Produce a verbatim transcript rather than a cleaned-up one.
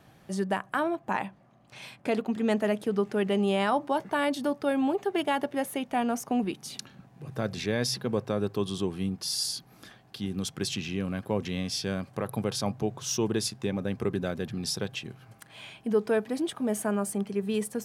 da Amapar. Quero cumprimentar aqui o doutor Daniel. Boa tarde, doutor. Muito obrigada por aceitar nosso convite. Boa tarde, Jéssica. Boa tarde a todos os ouvintes que nos prestigiam, né, com a audiência, para conversar um pouco sobre esse tema da improbidade administrativa. E, doutor, para a gente começar a nossa entrevista,